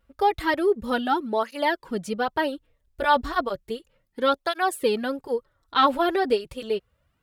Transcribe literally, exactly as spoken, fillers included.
ତାଙ୍କଠାରୁ ଭଲ ମହିଳା ଖୋଜିବା ପାଇଁ ପ୍ରଭାବତୀ ରତନ ସେନ୍‌ଙ୍କୁ ଆହ୍ୱାନ ଦେଇଥିଲେ ।